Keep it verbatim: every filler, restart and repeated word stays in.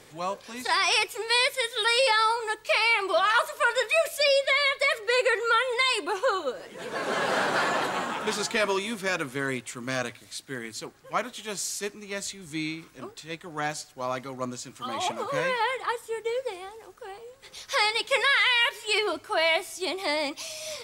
Well, please? Say, it's Missus Leona Campbell. Oswald, did you see that? That's bigger than my neighborhood. Missus Campbell, you've had a very traumatic experience, so why don't you just sit in the S U V and oh. take a rest while I go run this information, oh, okay? All right, I sure do that, okay. Honey, can I ask you a question, honey?